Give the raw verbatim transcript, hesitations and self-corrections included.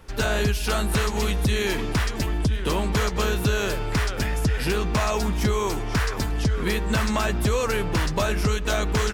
Ставишь шансы уйти, тонко БЗ, жил паучок. Видно, матерый был большой такой.